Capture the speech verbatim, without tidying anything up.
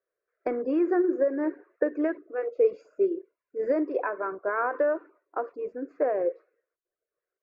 In diesem Sinne beglückwünsche ich Sie, Sie sind die Avantgarde auf diesem Feld.